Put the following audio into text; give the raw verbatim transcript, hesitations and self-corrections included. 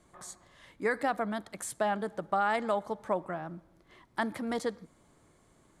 Your government expanded the Buy Local program and committed